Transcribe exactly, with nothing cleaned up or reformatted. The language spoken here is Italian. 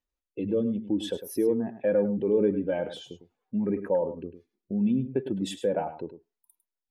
ed ogni pulsazione era un dolore diverso, un ricordo, un impeto disperato.